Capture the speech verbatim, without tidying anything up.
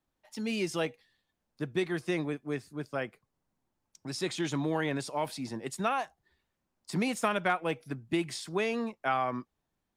to me is like the bigger thing with with with like the Sixers and Morey in this offseason. It's not, to me, it's not about like the big swing. Um,